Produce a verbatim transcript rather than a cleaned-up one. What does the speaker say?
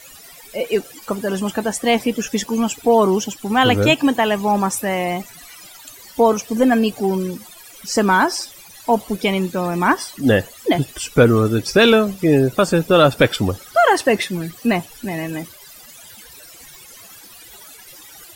ε, ο καπιταλισμός καταστρέφει τους φυσικούς μας πόρους, ας πούμε, αλλά και εκμεταλλευόμαστε πόρους που δεν ανήκουν σε εμάς, όπου και αν είναι το εμάς. Ναι, ναι. Τους παίρνουμε εδώ έτσι θέλω και φάσε τώρα ας παίξουμε. Τώρα ας παίξουμε, ναι, ναι, ναι, ναι.